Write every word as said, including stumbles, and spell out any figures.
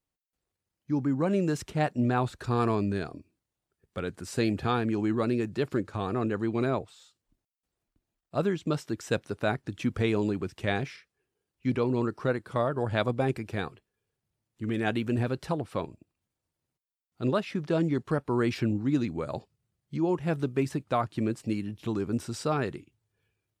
You'll be running this cat and mouse con on them, but at the same time you'll be running a different con on everyone else. Others must accept the fact that you pay only with cash, you don't own a credit card or have a bank account. You may not even have a telephone. Unless you've done your preparation really well, you won't have the basic documents needed to live in society.